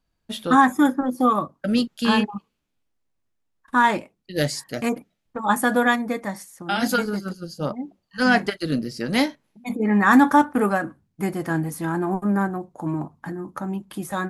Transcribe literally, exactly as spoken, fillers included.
人、あ、そうそうそう。ミッキーあの、はい。がした。えっと、朝ドラに出た人あ、ね、そうそうそう出てたそうそう。ね。がはい。出てるんですよね。出てるね。あのカップルが出てたんですよ。あの女の子も、あの、神木さん